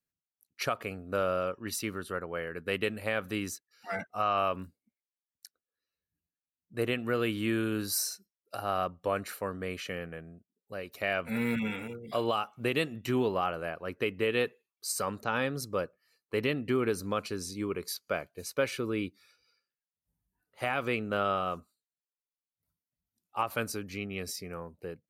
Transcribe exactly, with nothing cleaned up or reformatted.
chucking the receivers right away, or they didn't have these. Right. Um, they didn't really use uh, bunch formation and like have mm. a lot. They didn't do a lot of that. Like they did it sometimes, but they didn't do it as much as you would expect, especially having the offensive genius, you know, that